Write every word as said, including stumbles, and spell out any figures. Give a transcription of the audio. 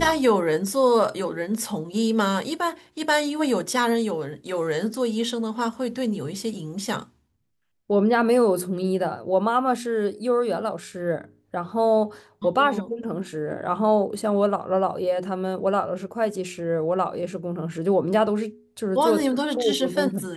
家有人做，有人从医吗？一般一般，因为有家人有人有人做医生的话，会对你有一些影响。我们家没有从医的，我妈妈是幼儿园老师，然后我爸是哦，工程师，然后像我姥姥姥爷他们，我姥姥是会计师，我姥爷是工程师，就我们家都是就是哇，做那你们都是知识工程。分子